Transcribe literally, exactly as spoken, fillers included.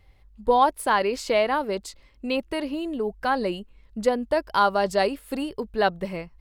ਬਹੁਤ ਸਾਰੇ ਸ਼ਹਿਰਾਂ ਵਿੱਚ ਨੇਤਰਹੀਣ ਲੋਕਾਂ ਲਈ ਜਨਤਕ ਆਵਾਜਾਈ ਫ੍ਰੀ ਉਪਲਬਧ ਹੈ।